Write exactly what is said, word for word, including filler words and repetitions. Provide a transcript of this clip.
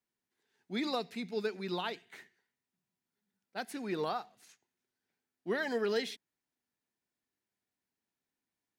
We love people that we like. That's who we love. We're in a relationship.